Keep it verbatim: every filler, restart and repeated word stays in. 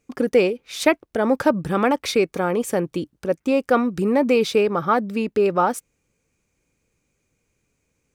कृते षट् प्रमुखभ्रमणक्षेत्राणि सन्ति, प्रत्येकं भिन्नदेशे महाद्वीपे वा स्थितम्।